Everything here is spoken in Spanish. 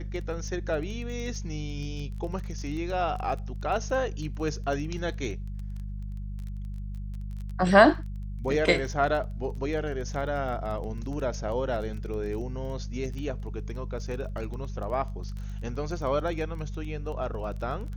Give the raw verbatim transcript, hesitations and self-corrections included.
qué tan cerca vives, ni cómo es que se llega a tu casa. Y pues adivina qué. Ajá. Voy a ¿Qué? regresar a, vo- voy a regresar a, a Honduras ahora dentro de unos diez días porque tengo que hacer algunos trabajos. Entonces ahora ya no me estoy yendo a Roatán,